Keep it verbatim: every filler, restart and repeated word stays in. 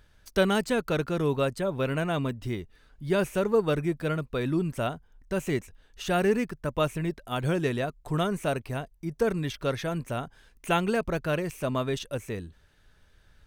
स्तनाच्या कर्करोगाच्या वर्णनामध्ये या सर्व वर्गीकरण पैलूंचा तसेच शारीरिक तपासणीत आढळलेल्या खुणांसारख्या इतर निष्कर्षांचा चांगल्या प्रकारे समावेश असेल.